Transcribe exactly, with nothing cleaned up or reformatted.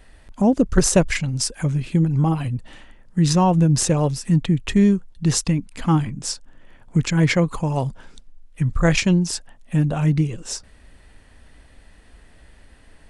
All the perceptions of the human mind resolve themselves into two distinct kinds, which I shall call impressions and ideas.